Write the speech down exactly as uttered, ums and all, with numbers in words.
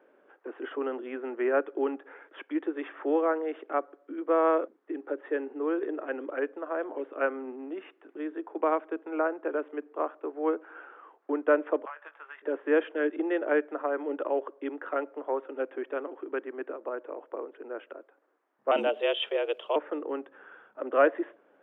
Das ist schon ein Riesenwert und es spielte sich vorrangig ab über den Patient Null in einem Altenheim aus einem nicht risikobehafteten Land, der das mitbrachte wohl. Und dann verbreitete sich das sehr schnell in den Altenheimen und auch im Krankenhaus und natürlich dann auch über die Mitarbeiter auch bei uns in der Stadt. Waren da sehr schwer getroffen und am dreißigsten